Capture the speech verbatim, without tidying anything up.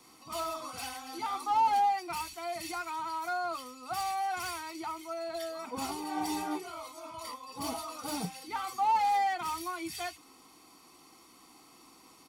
Yambo,